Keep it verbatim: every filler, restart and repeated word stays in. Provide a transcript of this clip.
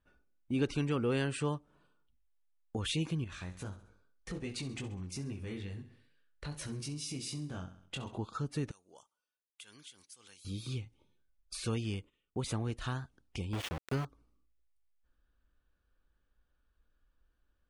一个听众留言说，我是一个女孩子，特别敬重我们经理为人，他曾经细心地照顾喝醉的我，整整做了一夜，所以我想为他点一首歌。